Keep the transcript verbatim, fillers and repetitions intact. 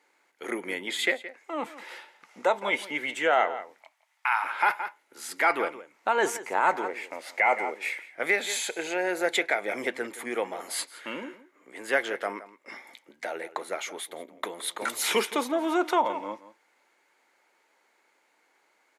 Rumienisz się? Dawno ich nie widziałem. Aha, zgadłem. Ale zgadłeś, no zgadłeś. A wiesz, że zaciekawia mnie ten twój romans. Hmm? Więc jakże tam daleko zaszło z tą gąską? Cóż to znowu za to, no?